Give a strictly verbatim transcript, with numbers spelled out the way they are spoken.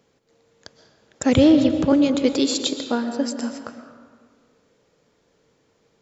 корея япония две тысячи два заставка